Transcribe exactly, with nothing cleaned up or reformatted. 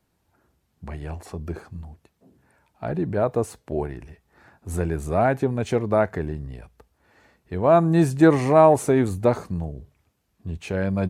Боялся дыхнуть. А ребята спорили, залезать им на чердак или нет. Иван не сдержался и вздохнул. Нечаянно